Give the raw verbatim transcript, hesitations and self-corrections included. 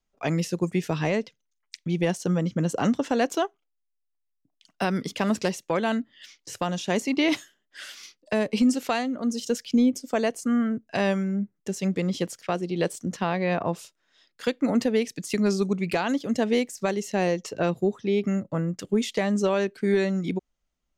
eigentlich so gut wie verheilt. Wie wäre es denn, wenn ich mir das andere verletze? Ähm, ich kann das gleich spoilern. Das war eine Scheißidee, äh, hinzufallen und sich das Knie zu verletzen. Ähm, deswegen bin ich jetzt quasi die letzten Tage auf Krücken unterwegs, beziehungsweise so gut wie gar nicht unterwegs, weil ich es halt äh, hochlegen und ruhig stellen soll, kühlen,